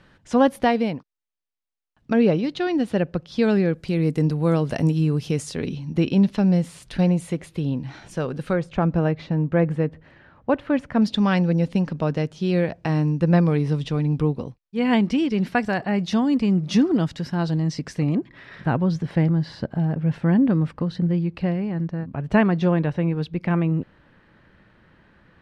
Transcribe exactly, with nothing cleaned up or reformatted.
So let's dive in. Maria, you joined us at a peculiar period in the world and E U history, the infamous twenty sixteen. So the first Trump election, Brexit. What first comes to mind when you think about that year and the memories of joining Bruegel? Yeah, indeed. In fact, I, I joined in June of two thousand sixteen. That was the famous uh, referendum, of course, in the U K. And uh, by the time I joined, I think it was becoming